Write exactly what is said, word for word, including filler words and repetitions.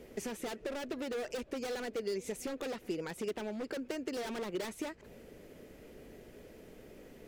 Eso hace harto rato, pero esto ya es la materialización con las firmas, así que estamos muy contentos y le damos las gracias